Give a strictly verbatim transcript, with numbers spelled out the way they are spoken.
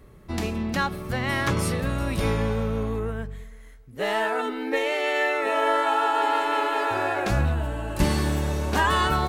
Mean nothing to you. They're a mirror.